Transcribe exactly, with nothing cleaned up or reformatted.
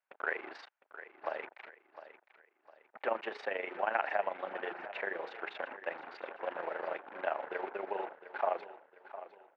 phrase, like, like, like, don't just say, why not have unlimited materials for certain things, like limit or whatever. Like, no, there, there will, there cause, there cause